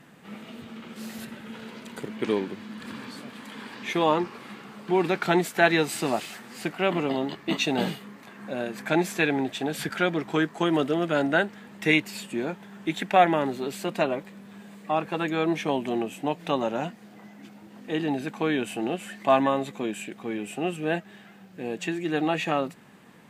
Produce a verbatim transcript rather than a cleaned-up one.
kırk bir oldu. Şu an burada kanister yazısı var. Scrubber'ımın içine, e, kanisterimin içine Scrubber koyup koymadığımı benden teyit istiyor. İki parmağınızı ıslatarak arkada görmüş olduğunuz noktalara elinizi koyuyorsunuz, parmağınızı koyuyorsunuz ve e, çizgilerin aşağı